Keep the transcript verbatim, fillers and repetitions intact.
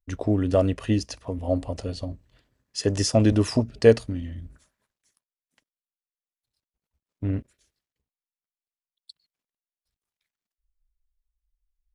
Du coup, le dernier prix, c'était pas vraiment pas intéressant. Si elle descendait de fou, peut-être, mais. Hmm.